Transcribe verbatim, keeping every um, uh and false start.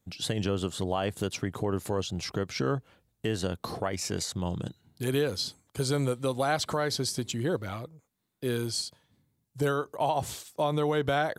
Saint Joseph's life that's recorded for us in Scripture is a crisis moment. It is. Because then the, the last crisis that you hear about is they're off on their way back